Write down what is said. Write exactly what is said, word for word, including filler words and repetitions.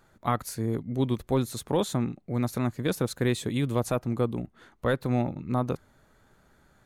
акции будут пользоваться спросом у иностранных инвесторов, скорее всего, и в двадцатом году. Поэтому надо